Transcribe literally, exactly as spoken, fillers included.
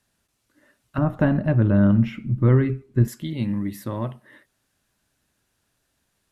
After an avalanche buried the skiing resort.